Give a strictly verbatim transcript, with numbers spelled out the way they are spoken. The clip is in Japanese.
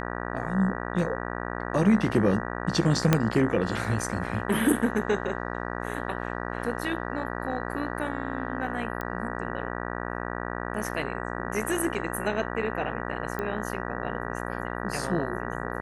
いや、歩いていけば一番下まで行けるからじゃないですかね。あ、途中のこう空間がない、なんて言うんだろう。確かに地続きでつながってるからみたいな、そういう安心感があるんですかね。そう